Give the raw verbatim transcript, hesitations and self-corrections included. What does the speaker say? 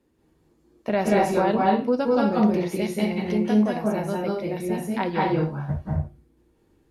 tras, tras lo cual pudo convertirse en el quinto acorazado de clase Iowa.